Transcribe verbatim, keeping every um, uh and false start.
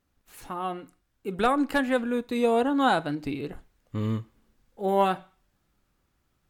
fan, ibland kanske jag vill ut och göra några äventyr. Mm. Och